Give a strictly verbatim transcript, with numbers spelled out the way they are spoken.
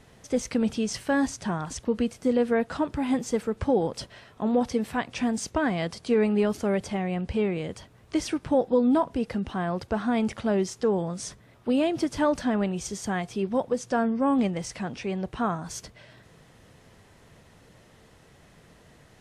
This committee's first task will be to deliver a comprehensive report on what in fact transpired during the authoritarian period. This report will not be compiled behind closed doors. We aim to tell Taiwanese society what was done wrong in this country in the past,